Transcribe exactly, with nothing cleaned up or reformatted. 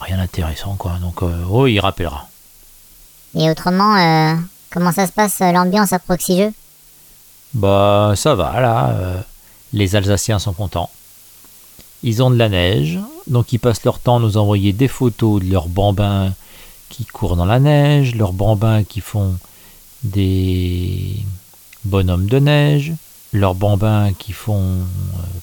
rien d'intéressant, quoi. Donc, euh, oh, il rappellera. Et autrement, euh, comment ça se passe, l'ambiance à Proxy-Jeux ? Bah, ça va, là. Euh, les Alsaciens sont contents. Ils ont de la neige, donc ils passent leur temps à nous envoyer des photos de leurs bambins qui courent dans la neige, leurs bambins qui font des bonhommes de neige, leurs bambins qui font